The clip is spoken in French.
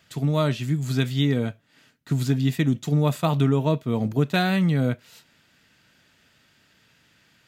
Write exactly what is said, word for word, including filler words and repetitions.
tournoi. J'ai vu que vous aviez, euh, que vous aviez fait le tournoi phare de l'Europe euh, en Bretagne. Euh...